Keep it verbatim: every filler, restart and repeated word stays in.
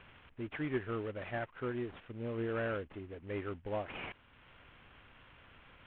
They treated her with a half-courteous familiarity that made her blush.